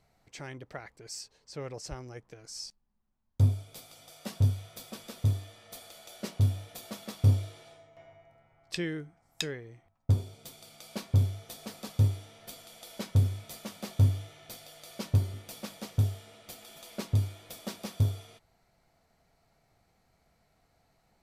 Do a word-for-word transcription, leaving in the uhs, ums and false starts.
trying to practice. So it'll sound like this. Two, three.